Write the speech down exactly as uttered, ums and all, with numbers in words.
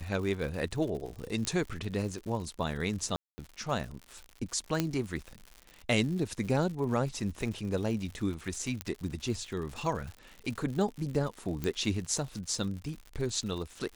however, at all, interpreted as it was by her ensign of triumph, explained everything. And if the guard were right in thinking the lady to have received it with a gesture of horror, it could not be doubtful that she had suffered some deep personal affliction